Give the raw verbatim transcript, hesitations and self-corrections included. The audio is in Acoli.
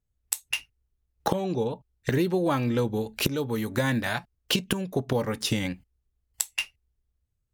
Kongo ribo wang lobo ki lobo Uganda ki tung ku poto ceng.